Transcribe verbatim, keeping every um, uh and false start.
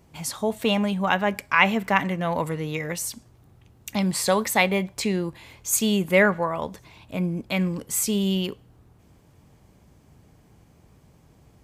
his whole family, who I've like I have gotten to know over the years. I'm so excited to see their world and and see